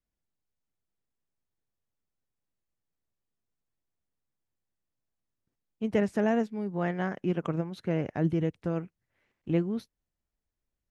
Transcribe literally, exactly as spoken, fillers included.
Interestelar es muy buena y recordemos que al director le gusta